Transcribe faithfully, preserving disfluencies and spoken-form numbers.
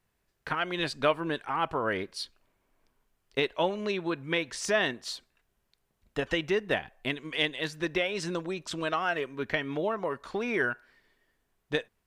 communist government operates, it only would make sense that they did that. And, and as the days and the weeks went on, it became more and more clear that